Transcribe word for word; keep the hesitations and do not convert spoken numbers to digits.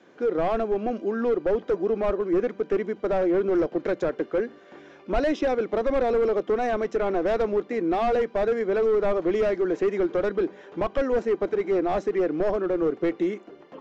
ராணுவமும் உள்ளூர் பௌத்த குருமார்களும் எதிர்ப்பு தெரிவிப்பதாக எழுந்துள்ள குற்றச்சாட்டுக்கள், மலேசியாவில் பிரதமர் அலுவலக துணை அமைச்சரான வேதமூர்த்தி நாளை பதவி விலகுவதாக வெளியாகியுள்ள செய்திகள் தொடர்பில் மக்கள் ஓசை பத்திரிகையின் ஆசிரியர் மோகனுடன் ஒரு பேட்டி.